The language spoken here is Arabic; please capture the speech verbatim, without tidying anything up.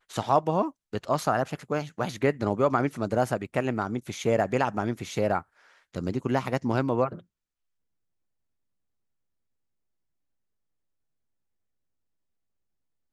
صحابها بتاثر عليها بشكل وحش وحش جدا. هو بيقعد مع مين في المدرسه، بيتكلم مع مين في الشارع، بيلعب مع مين في الشارع. طب ما دي كلها حاجات مهمه برضه.